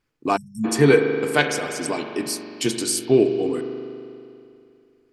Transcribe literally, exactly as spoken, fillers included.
Like, until it affects us, it's like it's just a sport almost.